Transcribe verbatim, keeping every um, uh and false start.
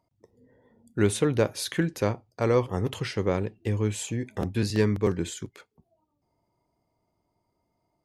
Le soldat sculpta alors un autre cheval et reçut un deuxième bol de soupe.